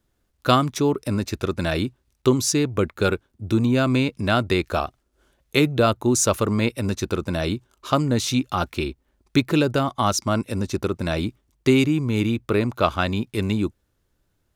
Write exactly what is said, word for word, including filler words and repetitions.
കാംചോർ എന്ന ചിത്രത്തിനായി തുമ്സേ ബഡ്കർ ദുനിയാ മേ നാ ദേഖാ, ഏക് ഡാകു സഫർ മേ എന്ന ചിത്രത്തിനായി ഹംനശി ആകേ, പിഘലതാ ആസ്മാൻ എന്ന ചിത്രത്തിനായി തേരി മേരി പ്രേം കഹാനി എന്നീ യു